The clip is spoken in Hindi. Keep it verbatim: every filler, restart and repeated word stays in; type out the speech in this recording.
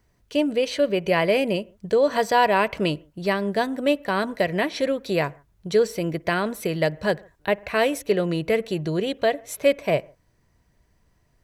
किम विश्वविद्यालय ने दो हजार आठ में यांगंग में काम करना शुरू किया, जो सिंगताम से लगभग अट्ठाईस किलोमीटर की दूरी पर स्थित है।